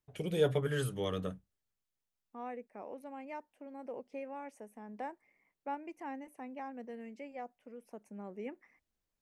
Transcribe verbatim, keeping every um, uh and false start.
Turu da yapabiliriz bu arada. Harika. O zaman yat turuna da okey varsa senden ben bir tane sen gelmeden önce yat turu satın alayım.